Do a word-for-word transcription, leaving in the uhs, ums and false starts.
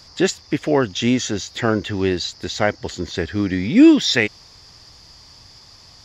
Just before Jesus turned to his disciples and said, "Who do you say